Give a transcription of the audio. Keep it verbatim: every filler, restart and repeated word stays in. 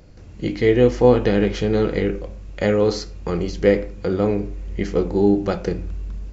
IT carried four directional arrows on its back along with A go button